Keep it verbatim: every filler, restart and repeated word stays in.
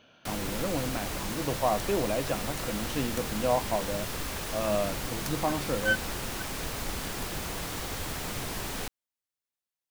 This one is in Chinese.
啊，我认为买房子的话，对我来讲，它可能是一个比较好的呃投资方式。